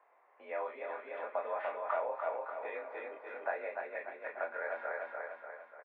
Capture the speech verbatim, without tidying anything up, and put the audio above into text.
Я уверен, что под вашим руководством вперед идет состояние прогресса.